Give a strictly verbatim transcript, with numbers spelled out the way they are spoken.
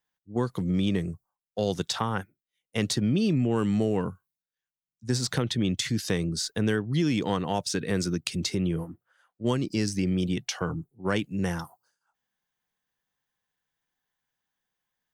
work of meaning all the time. And to me, more and more, this has come to me in two things, and they're really on opposite ends of the continuum. One is the immediate term, right now.